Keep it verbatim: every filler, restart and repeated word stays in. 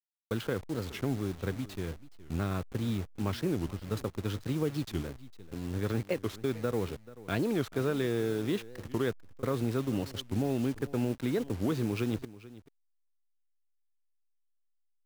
большая фура, зачем вы дробите на три машины вот эту доставку? Это же три водителя. Наверняка это стоит дороже. А они мне сказали вещь, которую я сразу не задумался, что, мол, мы к этому клиенту возим уже не